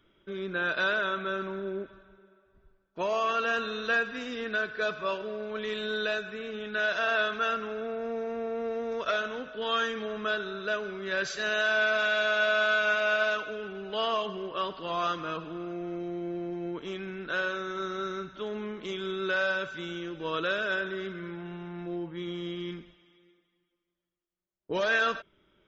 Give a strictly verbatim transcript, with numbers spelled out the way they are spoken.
الذين آمنوا قال الذين كفروا للذين آمنوا أنطعم من لو يشاء الله أطعمه إن أنتم إلا في ضلال مبين.